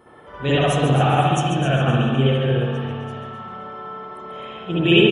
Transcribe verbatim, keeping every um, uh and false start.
wenn auch von David zu seiner Familie gehört. In